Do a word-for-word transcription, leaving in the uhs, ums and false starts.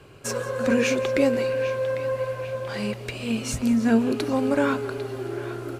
Брыжут пеной мои песни, зовут во мрак.